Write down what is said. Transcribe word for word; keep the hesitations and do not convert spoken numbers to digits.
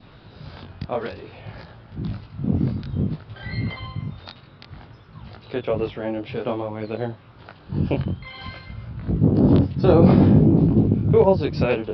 already. Catch all this random shit on my way there. So, who all's excited